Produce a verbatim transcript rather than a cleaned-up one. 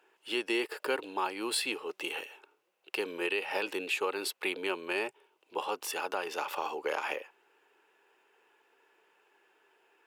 یہ دیکھ کر مایوسی ہوتی ہے کہ میرے ہیلتھ انشورنس پریمیم میں بہت زیادہ اضافہ ہو گیا ہے۔